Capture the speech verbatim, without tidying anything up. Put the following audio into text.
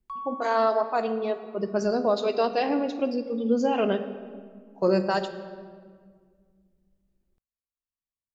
comprar uma farinha para poder fazer o negócio. Ou então até realmente produzir tudo do zero, né? Coletar, tipo,